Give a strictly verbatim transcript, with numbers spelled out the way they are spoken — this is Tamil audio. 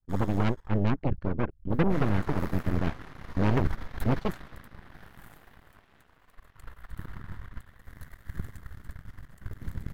உதவியால் அந்நாட்டிற்கு அவர் முதன் முதலாக உதவி தந்தார். மேலும்